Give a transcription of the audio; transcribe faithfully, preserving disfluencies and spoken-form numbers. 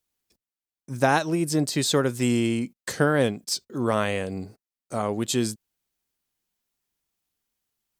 that leads into sort of the current Ryan, uh, which is